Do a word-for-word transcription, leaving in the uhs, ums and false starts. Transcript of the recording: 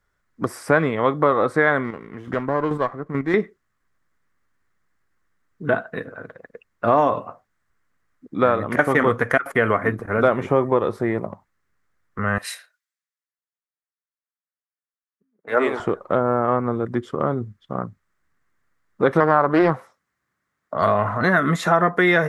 بس ثانية، وجبة رئيسية يعني م- مش جنبها رز أو حاجات من دي؟ لا. اه. لا يعني لا مش كافية وجبة. متكافية لوحدها لا لازم مش تكون. وجبة رئيسية، لا. ماشي. اديني يلا. سؤال، آه أنا اللي أديك سؤال سؤال. لك حاجة عربية. اه يعني مش عربية،